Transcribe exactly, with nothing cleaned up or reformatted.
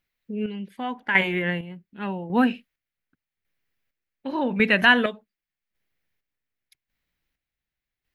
อืมฟอกไตอะไรเงี้ยโอ้ยโอ้โหมีแต่ด้านลบ